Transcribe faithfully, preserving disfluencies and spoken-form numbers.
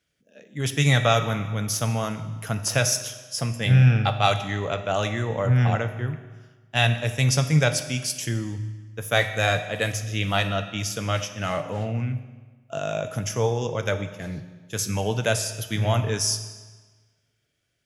You were speaking about when, when someone contests something mm. about you, a value or a mm. part of you. And I think something that speaks to the fact that identity might not be so much in our own uh, control, or that we can just mold it as, as we want, is